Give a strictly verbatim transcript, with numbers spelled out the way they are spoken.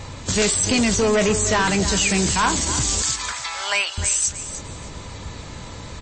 Their skin is already starting to shrink up. Leaks.